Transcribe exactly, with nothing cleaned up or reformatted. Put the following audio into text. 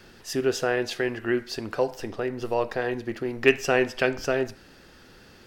pseudoscience, fringe groups, and cults and claims of all kinds between good science, junk science.